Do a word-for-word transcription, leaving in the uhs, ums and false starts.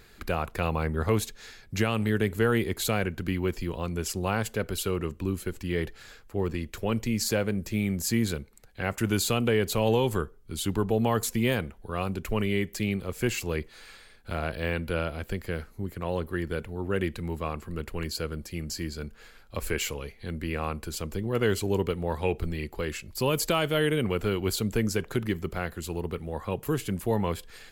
dot com. I'm your host, John Meerdink. Very excited to be with you on this last episode of Blue fifty-eight for the twenty seventeen season. After this Sunday, it's all over. The Super Bowl marks the end. We're on to twenty eighteen officially. Uh, and uh, I think uh, we can all agree that we're ready to move on from the twenty seventeen season officially and be on to something where there's a little bit more hope in the equation. So let's dive right in with uh, with some things that could give the Packers a little bit more hope. First and foremost,